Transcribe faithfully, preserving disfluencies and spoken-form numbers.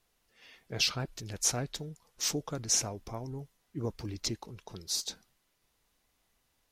Er schreibt in der Zeitung "Folha de São Paulo" über Politik und Kunst.